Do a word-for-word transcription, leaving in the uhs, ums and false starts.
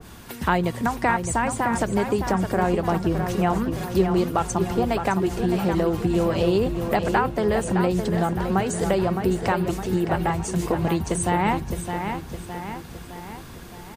ហើយនៅក្នុងការផ្សាយសាមសិបនាទីចុងក្រោយរបស់យើងខ្ញុំយើងមានបទសម្ភាសន៍នៃកម្មវិធី Hello វី អូ เอ ដែលផ្ដោតទៅលើសម្លេងចំនួនថ្មីស្ដីអំពីកម្មវិធីបណ្ដាញសង្គមរាជសារ